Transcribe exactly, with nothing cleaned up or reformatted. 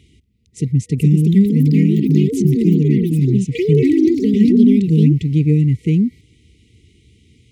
said Mister Garland, when I had made some further inquiries of him. "I'm not going to give you anything.